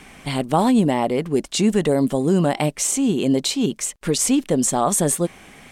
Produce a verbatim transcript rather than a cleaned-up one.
had volume added with Juvederm Voluma X C in the cheeks perceived themselves as look